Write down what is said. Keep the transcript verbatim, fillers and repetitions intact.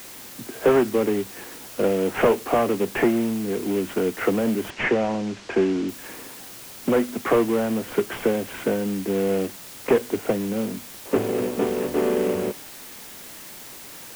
everybody uh, felt part of a team. It was a tremendous challenge to make the program a success and uh, get the thing known.